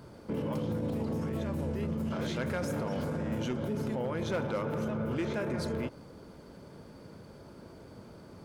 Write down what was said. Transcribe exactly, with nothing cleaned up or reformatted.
À chaque instant, je comprends et j'adopte l'état d'esprit